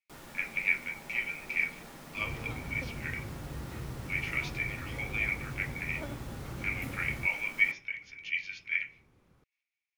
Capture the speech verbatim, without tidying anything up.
and we have been given the gift of the Holy Spirit. We trust in your holy and perfect name, and we pray all of these things in Jesus' name.